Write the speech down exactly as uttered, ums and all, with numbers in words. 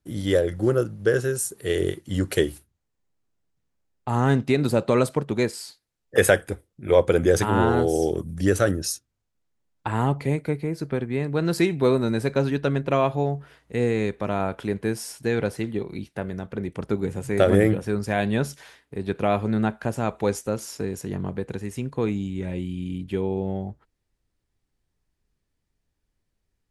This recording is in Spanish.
y algunas veces eh, U K. Ah, entiendo, o sea, tú hablas portugués. Exacto, lo aprendí hace Ah, s- como diez años. ah, ok, ok, ok, súper bien. Bueno, sí, bueno, en ese caso yo también trabajo eh, para clientes de Brasil, yo y también aprendí portugués hace, bueno, yo También, hace once años. Eh, yo trabajo en una casa de apuestas, eh, se llama B trescientos sesenta y cinco y ahí yo